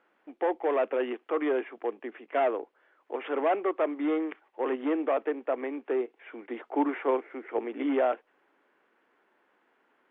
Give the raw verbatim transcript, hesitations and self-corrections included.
un poco la trayectoria de su pontificado, observando también o leyendo atentamente sus discursos, sus homilías,